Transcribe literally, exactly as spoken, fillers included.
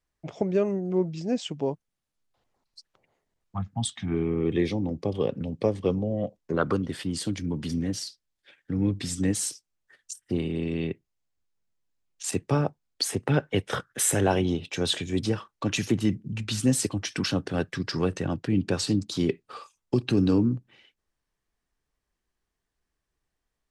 comprends bien le mot business ou pas? Moi, je pense que les gens n'ont pas, vra- n'ont pas vraiment la bonne définition du mot business. Le mot business, c'est, c'est pas, c'est pas être salarié. Tu vois ce que je veux dire? Quand tu fais des- du business, c'est quand tu touches un peu à tout. Tu vois, tu es un peu une personne qui est autonome